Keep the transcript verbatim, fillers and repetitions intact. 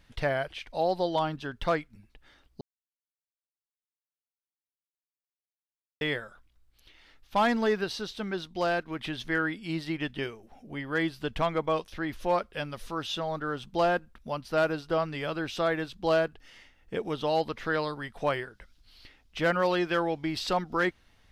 attached, all the lines are tightened. There. Finally, the system is bled, which is very easy to do. We raise the tongue about three foot and the first cylinder is bled. Once that is done, the other side is bled. It was all the trailer required. Generally, there will be some break